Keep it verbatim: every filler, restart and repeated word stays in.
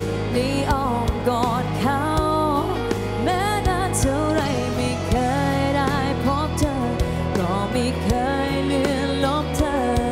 ในอ้อมกอดเขาแม้นานเท่าไรไม่เคยได้พบเธอก็ไม่เคยลืม